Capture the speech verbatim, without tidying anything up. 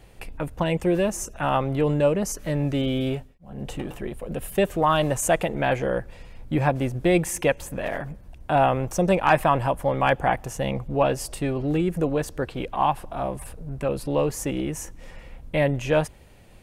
of playing through this, um, you'll notice in the one, two, three, four, the fifth line, the second measure, you have these big skips there. Um, something I found helpful in my practicing was to leave the whisper key off of those low C's and just